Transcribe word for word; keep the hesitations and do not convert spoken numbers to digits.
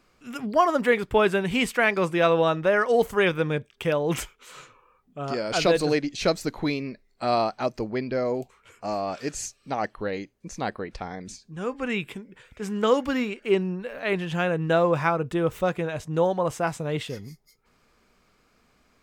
one of them drinks poison. He strangles the other one. They're all three of them are killed. Uh, yeah, shoves the just... lady, shoves the queen uh, out the window. Uh, it's not great. It's not great times. Nobody can. Does nobody in ancient China know how to do a fucking normal assassination?